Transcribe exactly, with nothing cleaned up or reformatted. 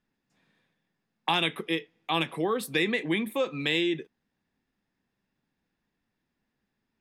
on a it, on a course, they made Winged Foot made